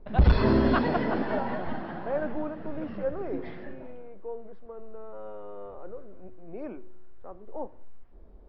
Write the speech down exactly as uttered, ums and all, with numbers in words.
Kaya nagulat tuloy si ano eh, si Congressman uh, ano, Neil. Sabi niya, oh,